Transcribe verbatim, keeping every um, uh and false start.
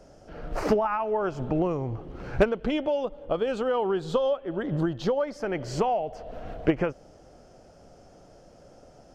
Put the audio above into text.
flowers bloom. And the people of Israel rejo- rejoice and exult because